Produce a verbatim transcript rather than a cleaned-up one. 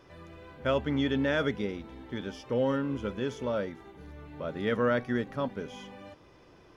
helping you to navigate through the storms of this life by the ever-accurate compass